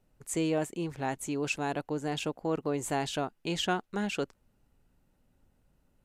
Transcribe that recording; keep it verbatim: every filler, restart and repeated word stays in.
Célja az inflációs várakozások horgonyzása és a másod